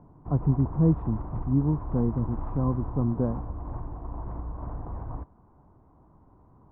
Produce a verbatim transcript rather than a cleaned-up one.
I can be patient if you will say that it shall be some day.